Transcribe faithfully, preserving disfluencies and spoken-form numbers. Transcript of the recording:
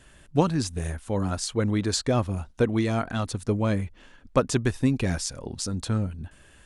What is there for us when we discover that we are out of the way, but to bethink ourselves and turn?